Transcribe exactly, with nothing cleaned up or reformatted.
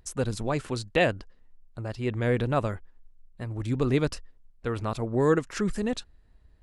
that his wife was dead, and that he had married another, and would you believe it, there is not a word of truth in it?